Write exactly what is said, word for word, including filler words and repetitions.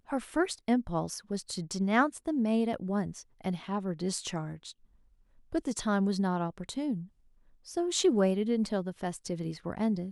Her first impulse was to denounce the maid at once and have her discharged. But the time was not opportune, so she waited until the festivities were ended.